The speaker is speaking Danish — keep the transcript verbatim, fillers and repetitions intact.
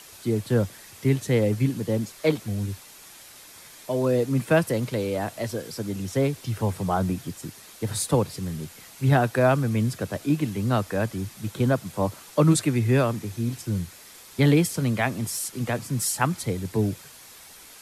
direktør, deltager i Vild med Dans, alt muligt. Og øh, min første anklage er, altså som jeg lige sagde, de får for meget medietid. Jeg forstår det simpelthen ikke. Vi har at gøre med mennesker, der ikke længere gør det, vi kender dem for, og nu skal vi høre om det hele tiden. Jeg læste sådan en gang en, en gang sådan en samtalebog